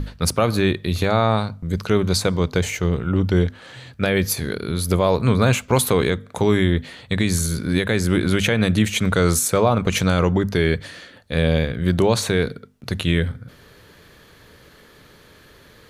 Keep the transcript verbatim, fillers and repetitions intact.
Насправді, я відкрив для себе те, що люди навіть здавали, ну, знаєш, просто як коли якийсь, якась звичайна дівчинка з села починає робити е, відоси такі